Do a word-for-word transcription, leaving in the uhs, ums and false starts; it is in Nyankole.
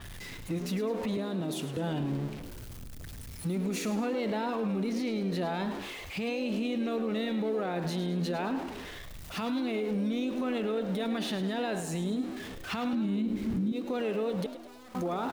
Ethiopia na Sudan nigushohorera omuri Jinja heihi n'orurembo rwa Jinja hamwe n'ikorero ry'amashanyarazi hamwe n'ikorero ry'amagwa